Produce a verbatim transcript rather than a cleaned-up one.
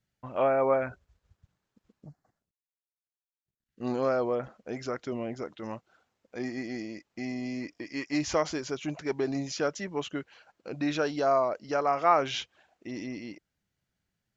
Ouais, ouais. Ouais, ouais. Exactement, exactement. Et, et, et, et- et ça, c'est c'est une très belle initiative parce que euh, déjà, il y a, il y a la rage.